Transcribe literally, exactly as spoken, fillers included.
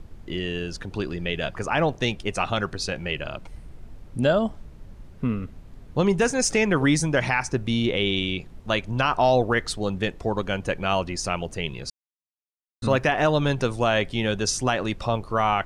is completely made up, because I don't think it's one hundred percent made up. No? Hmm. Well, I mean, doesn't it stand to reason there has to be a, like, not all Ricks will invent portal gun technology simultaneously. So, like, that element of, like, you know, this slightly punk rock